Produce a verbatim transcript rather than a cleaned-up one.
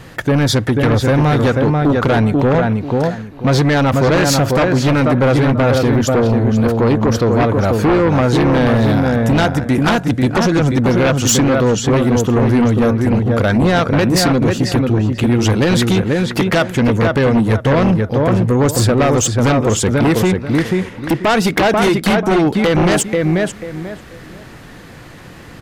Εκτένες επίκαιρο θέμα για το Ουκρανικό, Ουκρανικό μαζί με αναφορές σε αυτά που γίνανε την περασμένη Παρασκευή στο Λευκό Οίκο, στο Βαλγραφείο, μαζί με την άτυπη, άτυπη, πώς αλλιώς να την περιγράψω, σύνοδο που έγινε στο Λονδίνο για την Ουκρανία, με τη συμμετοχή και του κ. Ζελένσκι και κάποιων Ευρωπαίων ηγετών. Ο Πρωθυπουργός της Ελλάδος δεν προσεκλήθη. Υπάρχει κάτι εκεί που εμές